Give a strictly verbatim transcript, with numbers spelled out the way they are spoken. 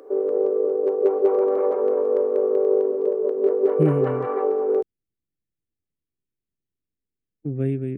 हुँ, हुँ, हुँ। वही, वही।